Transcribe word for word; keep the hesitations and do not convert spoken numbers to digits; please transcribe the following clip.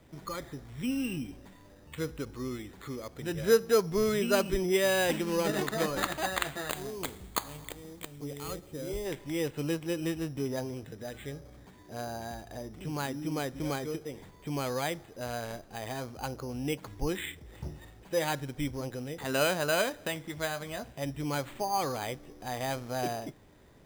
We've got the Drifter Breweries crew up in the here. The Drifter Breweries the. up in here. Give a round of applause. We're out here. Yes, yes. So let's let, let, let's do a young introduction. Uh, uh, to my to my to my to, to my right, uh, I have Uncle Nick Bush. Say hi to the people, Uncle Nick. Hello, hello. Thank you for having us. And to my far right, I have uh,